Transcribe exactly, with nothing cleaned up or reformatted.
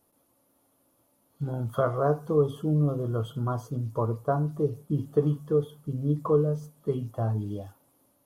Monferrato es uno de los más importantes distritos vinícolas de Italia.